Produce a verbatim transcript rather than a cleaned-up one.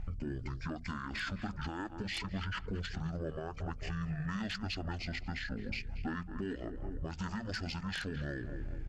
Bom, entendi, ok. É super, já é possível a gente construir uma máquina que lê os pensamentos das pessoas. Daí, porra, mas devemos fazer isso ou não?